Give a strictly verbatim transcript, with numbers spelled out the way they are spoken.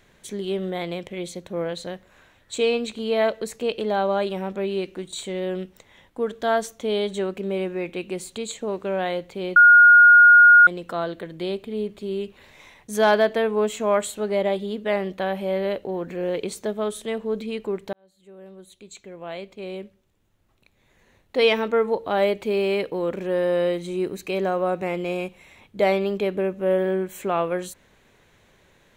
इसलिए मैंने फिर इसे थोड़ा सा चेंज किया। उसके अलावा यहाँ पर ये कुछ कुर्तास थे जो कि मेरे बेटे के स्टिच होकर आए थे, मैं निकाल कर देख रही थी। ज़्यादातर वो शॉर्ट्स वगैरह ही पहनता है और इस दफ़ा उसने खुद ही कुर्तास जो है वो स्टिच करवाए थे, तो यहाँ पर वो आए थे। और जी उसके अलावा मैंने डाइनिंग टेबल पर फ्लावर्स